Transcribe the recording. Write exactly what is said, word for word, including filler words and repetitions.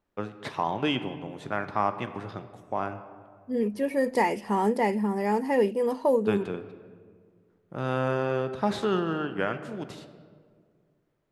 呃，长的一种东西，但是它并不是很宽。嗯，就是窄长窄长的，然后它有一定的厚度嘛。对对，呃，它是圆柱体。